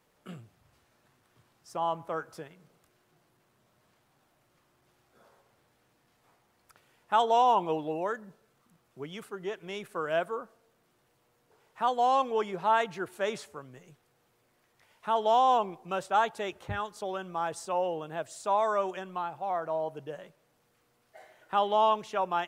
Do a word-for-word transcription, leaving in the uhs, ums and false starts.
Psalm thirteen. How long, O Lord, will you forget me forever? How long will you hide your face from me? How long must I take counsel in my soul and have sorrow in my heart all the day? How long shall my